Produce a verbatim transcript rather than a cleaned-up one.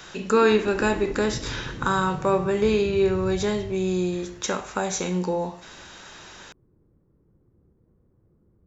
go with a guy because uh, probably it will just be chop fast and go.